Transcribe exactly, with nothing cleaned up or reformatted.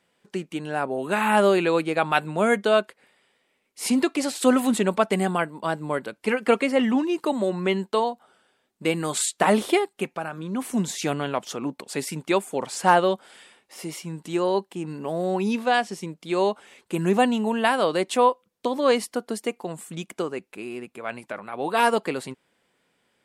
y tiene el abogado y luego llega Matt Murdock. Siento que eso solo funcionó para tener a Matt Murdock. Creo, creo que es el único momento de nostalgia que para mí no funcionó en lo absoluto. Se sintió forzado, se sintió que no iba, se sintió que no iba a ningún lado. De hecho, todo esto, todo este conflicto de que, de que van a necesitar un abogado, que los